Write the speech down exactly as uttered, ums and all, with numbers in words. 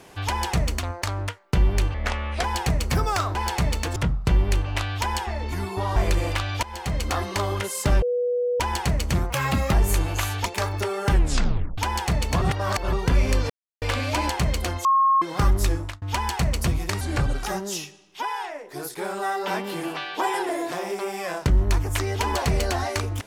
Cause girl, I like you. Wait a minute. Hey, uh, I can see it the way you like.